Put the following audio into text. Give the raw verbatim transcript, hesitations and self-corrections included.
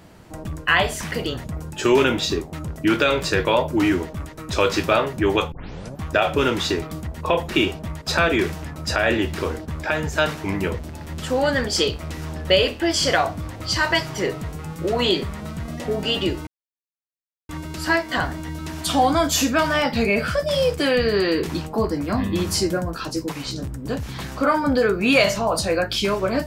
아이스크림. 좋은 음식, 유당 제거 우유, 저지방 요거트. 나쁜 음식, 커피, 차류, 자일리톨, 탄산 음료. 좋은 음식, 메이플 시럽, 샤베트, 오일, 고기류. 설탕. 저는 주변에 되게 흔히들 있거든요. 음. 이 질병을 가지고 계시는 분들. 그런 분들을 위해서 저희가 기억을 해도